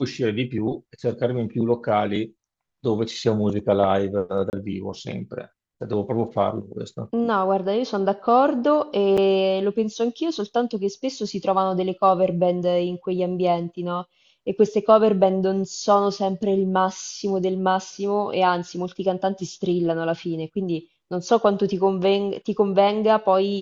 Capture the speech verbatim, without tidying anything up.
uscire di più e cercarmi in più locali dove ci sia musica live eh, dal vivo sempre. Cioè, devo proprio farlo questo. No, guarda, io sono d'accordo e lo penso anch'io, soltanto che spesso si trovano delle cover band in quegli ambienti, no? E queste cover band non sono sempre il massimo del massimo e anzi molti cantanti strillano alla fine, quindi non so quanto ti conven- ti convenga poi